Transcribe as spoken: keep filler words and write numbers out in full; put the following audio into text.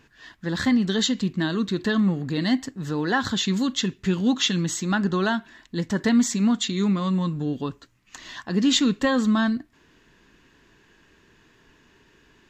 ולכן נדרשת התנהלות יותר מאורגנת, ועולה החשיבות של פירוק של משימה גדולה לתתי משימות שיהיו מאוד מאוד ברורות. אקדישו יותר זמן